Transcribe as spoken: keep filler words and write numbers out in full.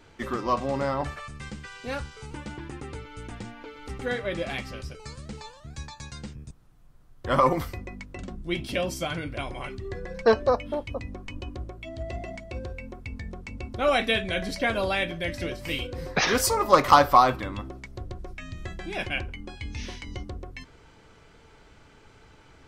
secret level now. Yep. Great way to access it. Oh. We kill Simon Belmont. No, I didn't. I just kind of landed next to his feet. I just sort of like high-fived him. Yeah.